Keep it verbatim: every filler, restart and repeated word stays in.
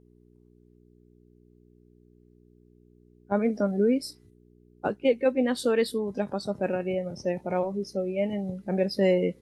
Hamilton, Luis, ¿qué, qué opinas sobre su traspaso a Ferrari de Mercedes? ¿Para vos hizo bien en cambiarse